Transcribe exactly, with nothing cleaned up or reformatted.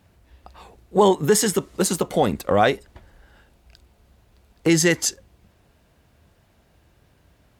Well, this is the this is the point, all right? Is it